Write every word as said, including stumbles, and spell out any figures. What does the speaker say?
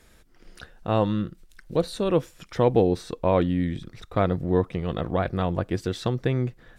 Um, what sort of troubles are you kind of working on at right now? Like, is there something